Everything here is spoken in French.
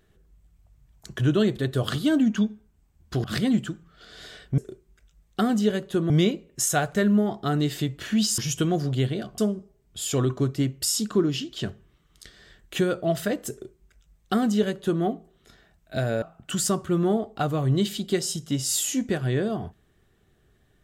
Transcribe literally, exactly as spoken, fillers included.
que dedans il n'y a peut-être rien du tout, pour rien du tout, mais indirectement, mais ça a tellement un effet puissant, justement vous guérir, tant sur le côté psychologique, que en fait, indirectement, euh, tout simplement avoir une efficacité supérieure